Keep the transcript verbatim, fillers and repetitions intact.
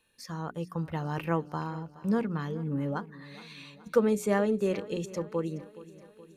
O sea, eh, compraba ropa normal, nueva, y comencé a vender esto por Instagram.